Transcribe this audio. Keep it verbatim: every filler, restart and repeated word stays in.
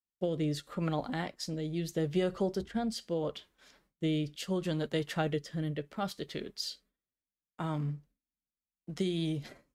for these criminal acts, and they use their vehicle to transport the children that they tried to turn into prostitutes. Um, the